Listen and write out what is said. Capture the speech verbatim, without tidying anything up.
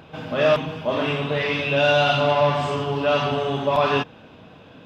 ومن يطع الله ورسوله فقد